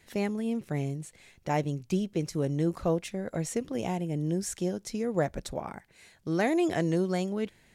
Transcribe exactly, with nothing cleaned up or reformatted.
family, and friends, diving deep into a new culture, or simply adding a new skill to your repertoire. Learning a new language